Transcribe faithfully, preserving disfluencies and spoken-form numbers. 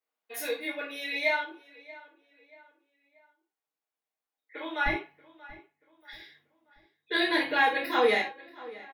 สื่อที่วันนี้เรียงรู้ไหมเรื่องนั้นกลายเป็นข่าวใหญ่